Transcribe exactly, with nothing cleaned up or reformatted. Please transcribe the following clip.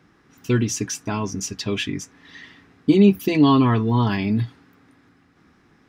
thirty-six thousand satoshis. Anything on our line